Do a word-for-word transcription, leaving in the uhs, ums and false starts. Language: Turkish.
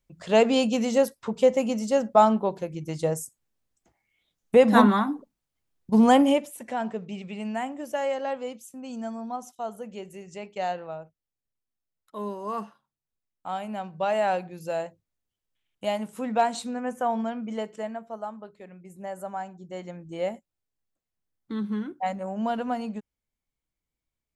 Krabi'ye gideceğiz, Phuket'e gideceğiz, Bangkok'a gideceğiz. Ve bu Tamam. bunların hepsi kanka birbirinden güzel yerler ve hepsinde inanılmaz fazla gezilecek yer var. Oo. Aynen bayağı güzel. Yani full ben şimdi mesela onların biletlerine falan bakıyorum biz ne zaman gidelim diye. Hı hı. Yani umarım hani